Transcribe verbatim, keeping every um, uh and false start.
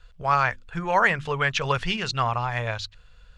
Why, who are influential if he is not, I asked.